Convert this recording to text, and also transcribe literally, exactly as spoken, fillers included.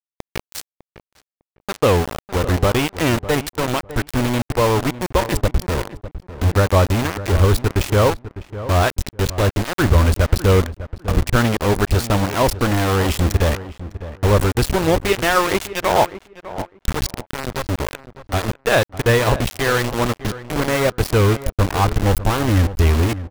Hello, everybody, and thanks so much for tuning in to our weekly bonus episode. I'm Greg Audino, your host of the show, but just like in every bonus episode, I'll be turning it over to someone else for narration today. However, this one won't be a narration at all. Twist the turn doesn't work. Uh, instead, today I'll be sharing one of the Q and A episodes from Optimal Finance Daily